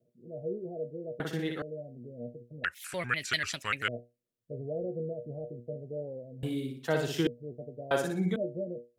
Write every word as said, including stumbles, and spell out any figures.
you know, he had a great opportunity early on in the game. I think four minutes in or something like that. There's a wide open Matthew Hopkins in front of the goal, and he tries to shoot a couple guys. And you know, granted,